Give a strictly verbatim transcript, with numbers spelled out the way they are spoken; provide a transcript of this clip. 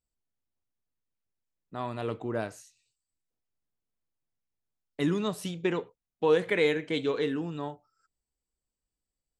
No, una locura. El uno sí, pero podés creer que yo el uno